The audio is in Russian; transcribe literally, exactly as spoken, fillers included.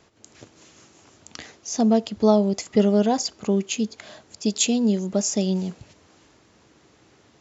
собаки плавают в первый раз проучить в течении в бассейне